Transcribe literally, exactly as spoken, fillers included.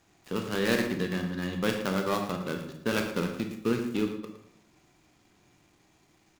see osa järgi tegemine ei paista väga ahvatleb, sest selleks oleks üks põhijupp